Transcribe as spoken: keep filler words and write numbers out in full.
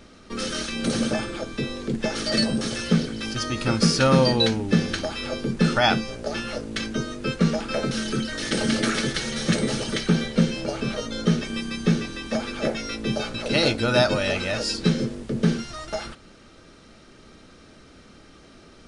It just becomes so crap. Okay, go that way, I guess.